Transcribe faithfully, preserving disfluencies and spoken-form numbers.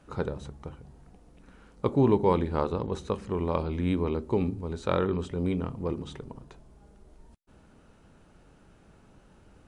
रखा जा सकता है। अक़ूलु क़ौली हाज़ा वस्तग़फ़िरुल्लाह ली व लकुम व लिसाइरिल मुस्लिमीना वल मुस्लिमात।